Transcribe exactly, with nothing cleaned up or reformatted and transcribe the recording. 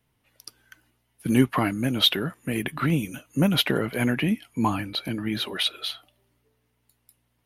The new Prime Minister made Green Minister of Energy, Mines and Resources.